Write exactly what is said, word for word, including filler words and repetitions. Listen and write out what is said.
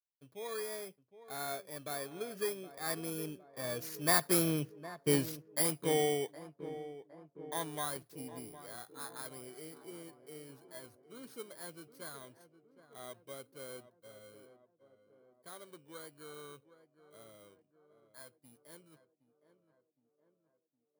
Poirier, uh, and by losing, I mean uh, snapping his ankle on live T V. Uh, I, I mean, it, it is as gruesome as it sounds, uh, but uh, uh, Conor McGregor, uh, at the end of